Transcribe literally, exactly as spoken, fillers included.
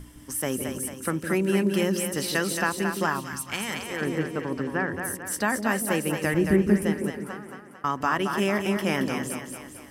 Savings. From premium gifts to show-stopping flowers and irresistible desserts. Start by saving thirty-three percent with all body care and candles.